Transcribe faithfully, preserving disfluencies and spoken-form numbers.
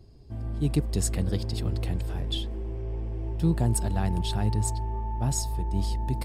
Hier gibt es kein richtig und kein falsch. Du ganz allein entscheidest, was für dich bequem